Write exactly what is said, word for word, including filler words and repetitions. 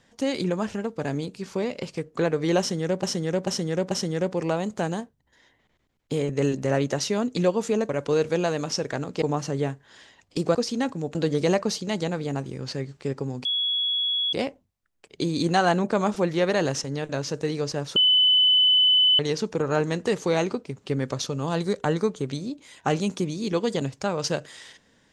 Y lo más raro para mí que fue, es que, claro, vi a la señora, pa señora, pa señora, pa señora por la ventana eh, del- de la habitación y luego fui a la para poder verla de más cerca, ¿no? Que más allá. Y cuando cocina, como cuando llegué a la cocina ya no había nadie, o sea, que como, ¿qué? Y, y nada, nunca más volví a ver a la señora, o sea, te digo, o sea, y eso, pero realmente fue algo que, que me pasó, ¿no? Algo, algo que vi, alguien que vi y luego ya no estaba, o sea,